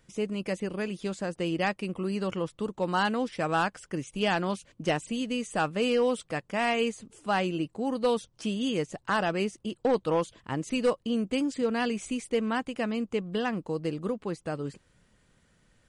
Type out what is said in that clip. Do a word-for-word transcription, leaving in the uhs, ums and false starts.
étnicas y religiosas de Irak, incluidos los turcomanos, shabaks, cristianos, yazidis, sabeos, cacaes, faili-kurdos, chiíes árabes y otros, han sido intencional y sistemáticamente blanco del grupo Estado Islámico.